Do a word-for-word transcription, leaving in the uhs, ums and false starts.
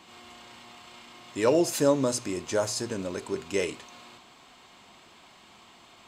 The old film must be adjusted in the liquid gate.